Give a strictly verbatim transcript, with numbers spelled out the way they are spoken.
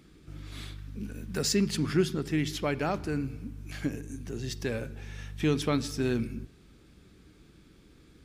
Das sind zum Schluss natürlich zwei Daten. Das ist der vierundzwanzigste